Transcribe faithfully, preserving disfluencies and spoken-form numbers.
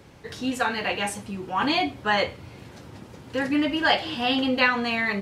keys on it, I guess, if you wanted, but they're gonna be like hanging down there and